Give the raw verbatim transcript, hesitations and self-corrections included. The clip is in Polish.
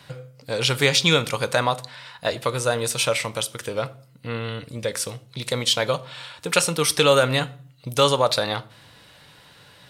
że wyjaśniłem trochę temat i pokazałem nieco szerszą perspektywę indeksu glikemicznego. Tymczasem to już tyle ode mnie. Do zobaczenia.